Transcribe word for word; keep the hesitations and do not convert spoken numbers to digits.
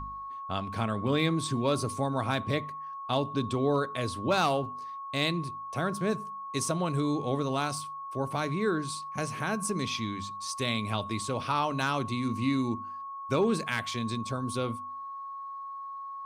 Um, Connor Williams, who was a former high pick, out the door as well. And Tyron Smith is someone who over the last four or five years has had some issues staying healthy. So how now do you view those actions in terms of